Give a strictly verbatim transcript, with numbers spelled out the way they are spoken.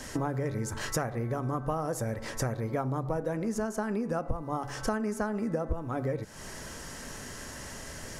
Magari sari gama pa sari sari gama pa da ni sa sa ni da pa ma sa ni sa ni da pa magari.